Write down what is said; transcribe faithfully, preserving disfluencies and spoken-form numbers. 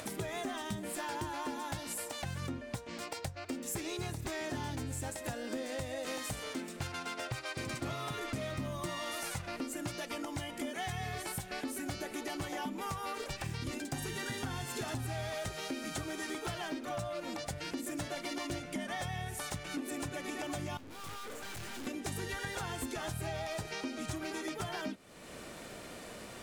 Esperanzas, sin esperanzas tal vez, porque vos se nota que no me querés, se nota que ya no hay amor y entonces ya no hay más que hacer y yo me dedico al alcohol. Se nota que no me querés, se nota que ya no hay amor y entonces ya no hay más que hacer y yo me dedico al alcohol.